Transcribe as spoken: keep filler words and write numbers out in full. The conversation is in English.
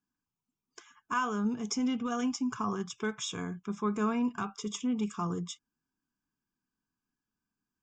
Allam attended Wellington College, Berkshire, before going up to Trinity College.